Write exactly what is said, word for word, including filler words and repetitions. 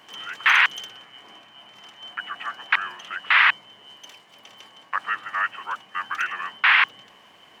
Victor Tango three oh six. Active denied to number eleven.